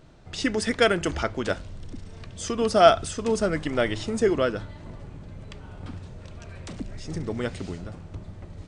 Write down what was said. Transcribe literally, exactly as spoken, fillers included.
피부 색깔은 좀 바꾸자. 수도사 수도사 느낌 나게 흰색으로 하자. 흰색 너무 약해 보인다.